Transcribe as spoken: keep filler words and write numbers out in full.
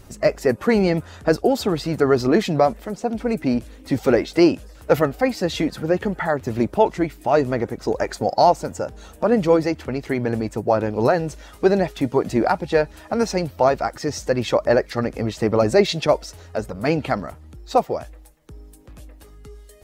Its X Z Premium has also received a resolution bump from seven twenty p to Full H D. The front facer shoots with a comparatively paltry five megapixel X four R sensor, but enjoys a twenty-three millimeter wide-angle lens with an f two point two aperture and the same five axis steady shot electronic image stabilization chops as the main camera. Software.